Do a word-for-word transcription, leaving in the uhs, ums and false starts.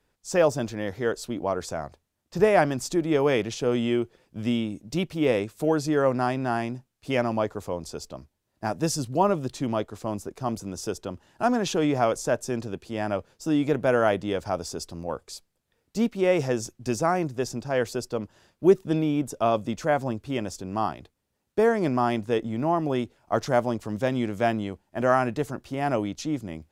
sales engineer here at Sweetwater Sound. Today I'm in Studio A to show you the D P A four zero nine nine piano microphone system. Now this is one of the two microphones that comes in the system, and I'm going to show you how it sets into the piano so that you get a better idea of how the system works. D P A has designed this entire system with the needs of the traveling pianist in mind. Bearing in mind that you normally are traveling from venue to venue and are on a different piano each evening,